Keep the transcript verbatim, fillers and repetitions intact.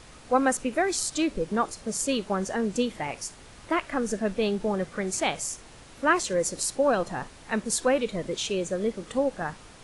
One must be very stupid not to perceive one's own defects. That comes of her being born a princess. Flatterers have spoiled her, and persuaded her that she is a little talker.